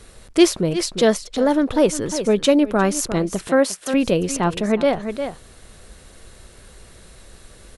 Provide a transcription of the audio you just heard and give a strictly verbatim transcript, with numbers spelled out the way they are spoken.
This makes just eleven places where Jenny Bryce spent the first three days after her death.